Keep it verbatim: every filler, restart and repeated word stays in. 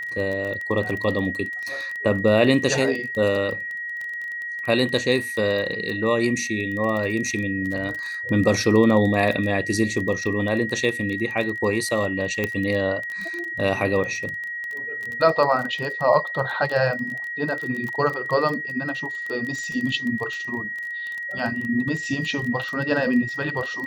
آه، كرة القدم وكده. طب هل انت دي شايف حقيقة. آه، هل انت شايف آه، اللي هو يمشي ان هو يمشي من آه، من برشلونة وما ما يعتزلش ببرشلونة؟ هل انت شايف ان دي حاجة كويسة ولا شايف ان هي آه، حاجة وحشة؟ لا طبعا، انا شايفها اكتر حاجة محزنة في الكرة في القدم ان انا اشوف ميسي مشي من برشلونة. يعني ان ميسي يمشي من برشلونة دي، انا بالنسبة لي برشلونة